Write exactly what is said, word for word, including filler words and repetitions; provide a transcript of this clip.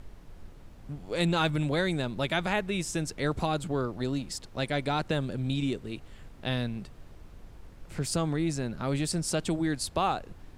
And I've been wearing them. Like, I've had these since AirPods were released. Like, I got them immediately. And for some reason, I was just in such a weird spot